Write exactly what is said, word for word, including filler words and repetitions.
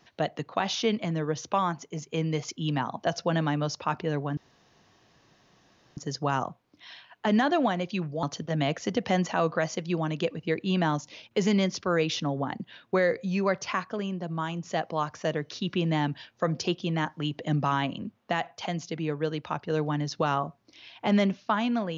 but the question and the response is in this email. That's one of my most popular ones as well. Another one, if you want to the mix, it depends how aggressive you want to get with your emails, is an inspirational one where you are tackling the mindset blocks that are keeping them from taking that leap and buying. That tends to be a really popular one as well. And then finally,